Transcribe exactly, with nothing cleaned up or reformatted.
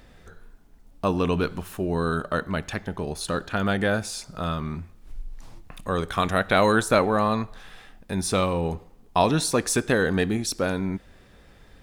a little bit before our, my technical start time, I guess, um, or the contract hours that we're on. And so I'll just like sit there and maybe spend